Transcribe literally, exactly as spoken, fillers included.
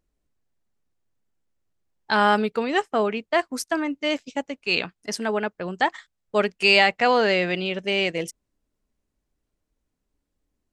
Ah, mi comida favorita, justamente, fíjate que es una buena pregunta, porque acabo de venir de, del